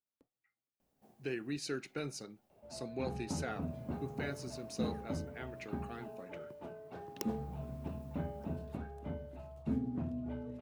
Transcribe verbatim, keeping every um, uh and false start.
They research Benson, some wealthy sap who fancies himself as an amateur crime fighter.